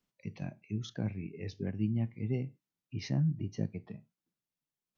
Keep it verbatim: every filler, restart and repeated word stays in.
eta euskarri ezberdinak ere izan ditzakete.